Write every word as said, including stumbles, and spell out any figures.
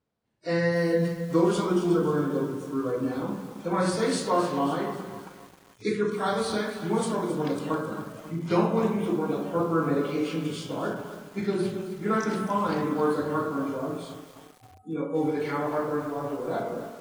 And those are some of the tools that we're going to go through right now. And when I say start live, if you're Prilosec, you want to start with the one that's heartburn. You don't want to use the word like heartburn medication to start, because you're not going to find words like heartburn drugs, you know, over-the-counter heartburn drugs or whatever.